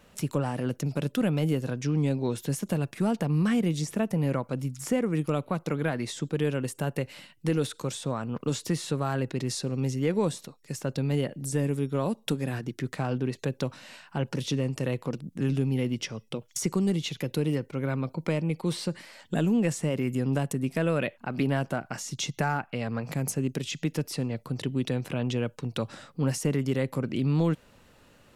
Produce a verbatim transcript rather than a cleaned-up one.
In particolare, la temperatura media tra giugno e agosto è stata la più alta mai registrata in Europa, di zero virgola quattro gradi superiore all'estate dello scorso anno. Lo stesso vale per il solo mese di agosto, che è stato in media zero virgola otto gradi più caldo rispetto al precedente record del duemiladiciotto. Secondo i ricercatori del programma Copernicus, la lunga serie di ondate di calore, abbinata a siccità e a mancanza di precipitazioni, ha contribuito a infrangere appunto una serie di record in molti